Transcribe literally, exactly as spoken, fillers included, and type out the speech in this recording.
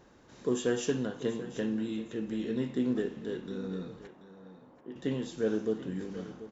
possession ah can can be can be anything that that uh you think is valuable to you lah